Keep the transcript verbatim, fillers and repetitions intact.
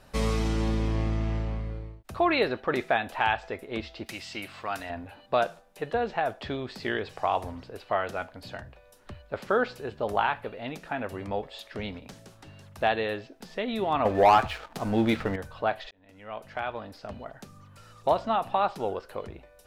Kodi is a pretty fantastic H T P C front end, but it does have two serious problems as far as I'm concerned. The first is the lack of any kind of remote streaming. That is, say you want to watch a movie from your collection and you're out traveling somewhere. Well, it's not possible with Kodi.